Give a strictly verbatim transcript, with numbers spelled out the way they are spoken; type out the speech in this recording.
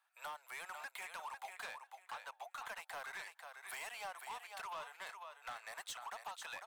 நான் வேணும்னு கேட்ட ஒரு புக் அந்த புக் கடைக்காரரு வேற யாருக்கோ வித்துருவாருன்னு நான் நினைச்சு கூட பார்க்கல.